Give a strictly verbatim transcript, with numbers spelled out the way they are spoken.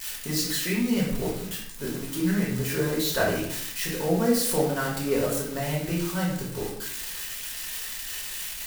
It is extremely important that the beginner in literary study should always form an idea of the man behind the book.